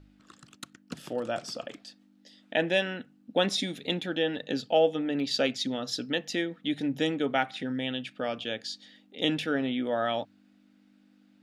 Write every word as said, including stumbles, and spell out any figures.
for that site. And then once you've entered in as all the many sites you want to submit to, you can then go back to your Manage Projects, enter in a U R L,